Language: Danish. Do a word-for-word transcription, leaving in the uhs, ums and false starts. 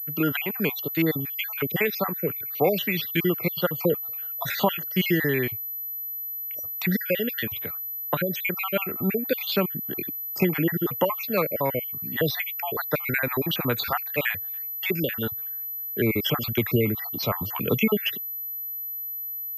er blevet vanemennesker. Det er et lokalsamfund, et forholdsvis lille lokalsamfund, og folk, de, de bliver vanemennesker. Og han skal være nogen, der som tænker lidt ud af boksen, og jeg er sikker på, at der vil være nogen, som er træt af et eller andet, øh, sådan som det kører i samfundet. Og de